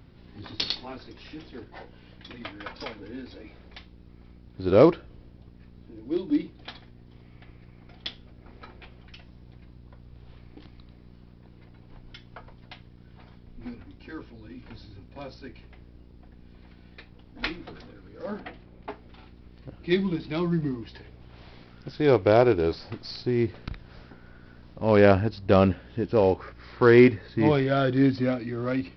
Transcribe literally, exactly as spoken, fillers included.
This is a classic shifter lever, that's all it is, eh? Is it out? It will be. You gotta be careful, eh? Because it's a plastic lever. There we are. Cable is now removed. Let's see how bad it is. Let's see. Oh yeah, it's done. It's all frayed. See? Oh yeah, it is. Yeah, you're right.